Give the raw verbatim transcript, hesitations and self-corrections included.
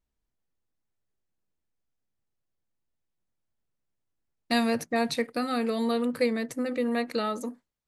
Evet, gerçekten öyle. Onların kıymetini bilmek lazım.